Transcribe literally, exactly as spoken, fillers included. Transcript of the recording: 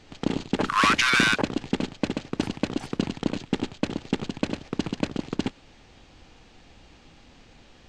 Roger that.